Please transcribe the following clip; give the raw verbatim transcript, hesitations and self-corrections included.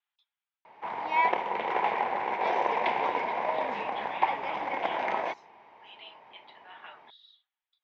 Leading into the house.